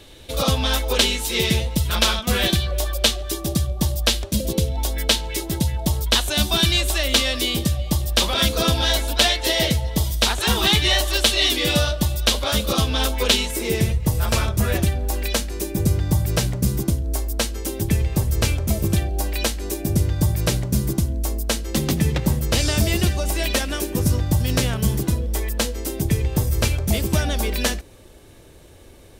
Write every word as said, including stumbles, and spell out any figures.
Comme un policier dans ma prête. Assez bonnie c'est yoni. Compagnie comme un sous-traité. Assez ouédié c'est mieux. Compagnie comme un policier dans ma prête.